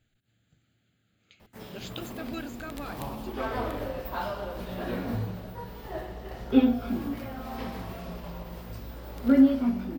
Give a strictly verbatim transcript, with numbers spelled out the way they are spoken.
Да что с тобой разговаривать? 일 층 문이 닫힙니다.